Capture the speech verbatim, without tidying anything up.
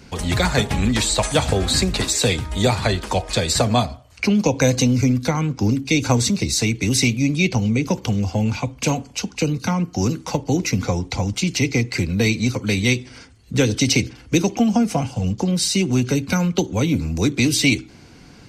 而家係五月十一號星期四，而家係國際新聞。中國嘅證券監管機構星期四表示，願意同美國同行合作，促進監管，確保全球投資者嘅權利以及利益。一日之前，美國公開發行公司會計監督委員會表示，